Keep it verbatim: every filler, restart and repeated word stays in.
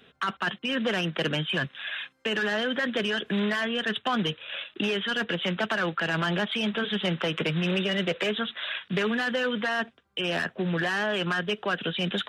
a partir de la intervención. Pero la deuda anterior nadie responde y eso representa para Bucaramanga ciento sesenta y tres mil millones de pesos de una deuda eh, acumulada de más de cuatrocientos